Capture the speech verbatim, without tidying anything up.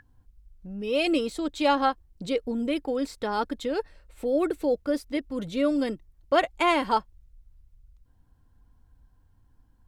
में नेईं सोचेआ हा जे उं'दे कोल स्टाक च फोर्ड फोकस दे पुर्जे होङन, पर है हा।